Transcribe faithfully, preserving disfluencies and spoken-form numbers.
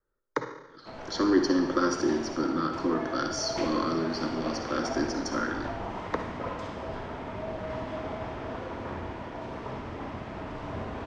Some retain plastids, but not chloroplasts, while others have lost plastids entirely.